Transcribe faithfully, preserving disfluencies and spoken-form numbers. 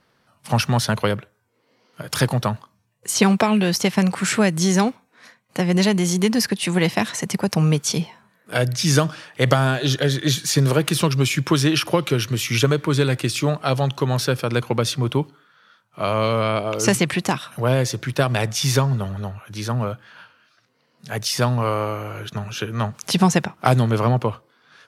Franchement, c'est incroyable. Euh, très content. Si on parle de Stéphane Couchot à dix ans, t'avais déjà des idées de ce que tu voulais faire ? C'était quoi ton métier ? À dix ans, eh ben, c'est une vraie question que je me suis posée. Je crois que je me suis jamais posé la question avant de commencer à faire de l'acrobatie moto. Euh, Ça, c'est plus tard. Ouais, c'est plus tard. Mais à dix ans, non, non. À dix ans, euh, à dix ans, euh, non, je, non. Tu pensais pas ? Ah non, mais vraiment pas.